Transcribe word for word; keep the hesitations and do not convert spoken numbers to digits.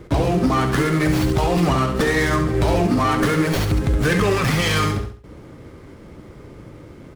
Oh my goodness, oh my damn, oh my goodness, they're going ham.